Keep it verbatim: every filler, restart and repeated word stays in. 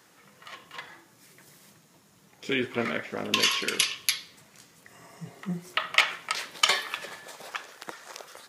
So you just put them extra on to make sure. Mm-hmm.